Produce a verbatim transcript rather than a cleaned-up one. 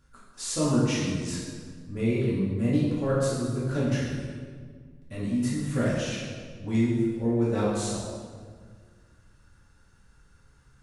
Summer cheese, made in many parts of the country and eaten fresh, with or without salt.